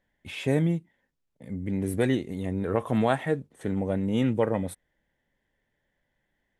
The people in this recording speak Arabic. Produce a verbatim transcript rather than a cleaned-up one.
الشامي بالنسبة لي يعني رقم واحد في المغنيين بره مصر.